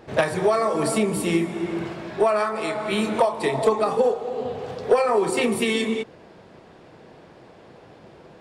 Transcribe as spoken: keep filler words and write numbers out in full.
但是我人有信心，我人会比国前做较好，我人有信心。